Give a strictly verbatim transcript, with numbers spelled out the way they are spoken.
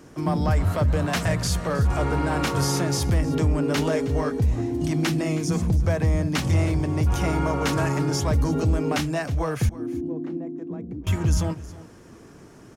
In my life, I've been an expert. Other ninety percent spent doing the legwork. Give me names of who better in the game, and they came up with nothing. It's like Googling my net worth. Well connected like computers on